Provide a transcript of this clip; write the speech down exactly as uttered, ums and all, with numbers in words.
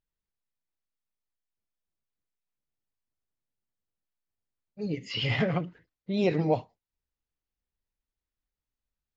Inizi, firmo.